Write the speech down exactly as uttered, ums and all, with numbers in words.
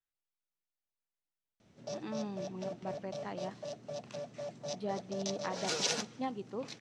Mhm, menyebar peta ya. Jadi ada tekniknya gitu?